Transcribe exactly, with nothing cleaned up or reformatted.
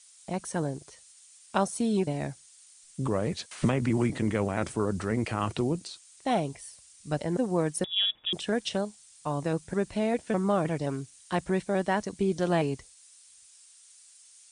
Excellent. I'll see you there. Great. Maybe we can go out for a drink afterwards? Thanks, but in the words of Churchill, although prepared for martyrdom, I prefer that it be delayed.